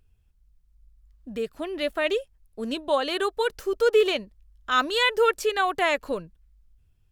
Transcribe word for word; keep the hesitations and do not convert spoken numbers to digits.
দেখুন রেফারি, উনি বলের ওপর থুতু দিলেন। আমি আর ধরছি না ওটা এখন।